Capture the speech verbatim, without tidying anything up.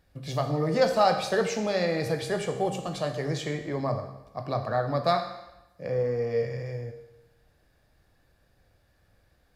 Της βαθμολογίας θα, επιστρέψουμε, θα επιστρέψει ο coach όταν ξανακερδίσει η ομάδα. Απλά πράγματα. Ε...